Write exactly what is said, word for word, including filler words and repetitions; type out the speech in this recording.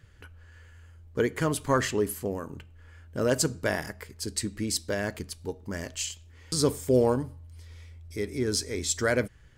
but it comes partially formed. Now that's a back. It's a two-piece back. It's book matched. This is a form. It is a Stradivari.